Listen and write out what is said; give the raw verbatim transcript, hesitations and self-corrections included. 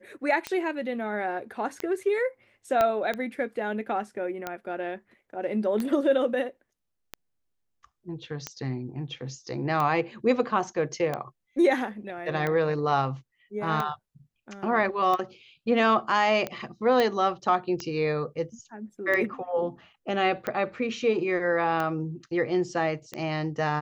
We actually have it in our uh, Costco's here. So every trip down to Costco, you know, I've got to got to indulge a little bit. Interesting, interesting. No, I we have a Costco too. Yeah, no, I that know. I really love. Yeah. Um, um, all right. Well, you know, I really love talking to you. It's absolutely very cool, and I I appreciate your um your insights and. Uh,